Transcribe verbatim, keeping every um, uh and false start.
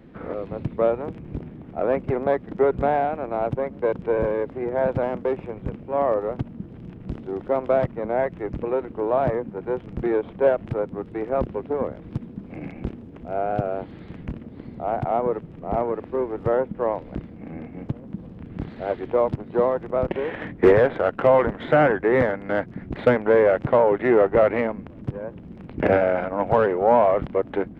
uh, Mister President. I think he'll make a good man, and I think that uh, if he has ambitions in Florida to come back in active political life, that this would be a step that would be helpful to him. Uh, I, I would I would approve it very strongly. Mm-hmm. Have you talked with George about this? Yes, I called him Saturday, and uh, the same day I called you, I got him. Yes. Uh, I don't know where he was, but uh,